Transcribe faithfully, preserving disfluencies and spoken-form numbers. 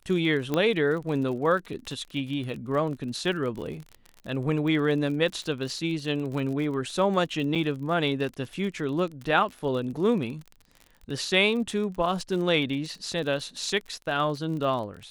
Two years later, when the work at Tuskegee had grown considerably, and when we were in the midst of a season when we were so much in need of money that the future looked doubtful and gloomy, the same two Boston ladies sent us six thousand dollars.